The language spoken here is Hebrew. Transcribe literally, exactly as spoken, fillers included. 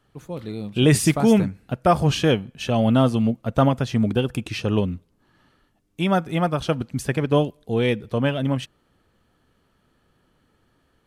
לסיכום, אתה חושב שהעונה הזו, אתה אמרת שהיא מוגדרת ככישלון. אם אתה עכשיו מסתכל בתור אוהד, אתה אומר, אני ממשיך...